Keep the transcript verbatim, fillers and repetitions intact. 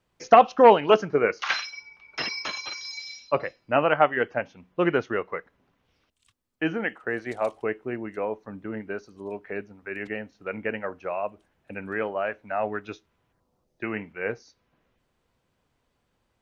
Stop scrolling. Listen to this. Okay, now that I have your attention, look at this real quick. Isn't it crazy how quickly we go from doing this as little kids in video games to then getting our job, and in real life, now we're just doing this?